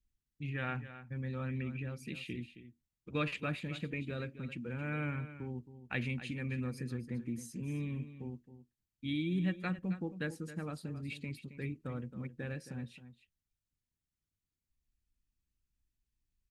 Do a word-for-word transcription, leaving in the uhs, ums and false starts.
Já, meu melhor amigo já assisti. Eu gosto bastante também do Elefante Branco, Argentina mil novecentos e oitenta e cinco, e retrata um pouco dessas relações existentes no território, muito interessante.